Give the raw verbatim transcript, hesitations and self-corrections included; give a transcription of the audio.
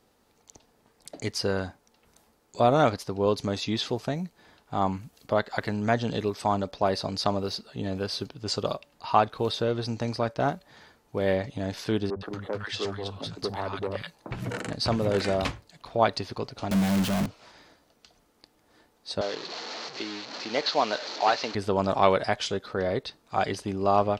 it's a, well, I don't know if it's the world's most useful thing, um, but I, I can imagine it'll find a place on some of the, you know, the, the sort of hardcore servers and things like that, where, you know, food is a pretty precious resource and it's a bit hard to get. You know, some of those are quite difficult to kind of manage on. So the, the next one that I think is the one that I would actually create uh, is the lava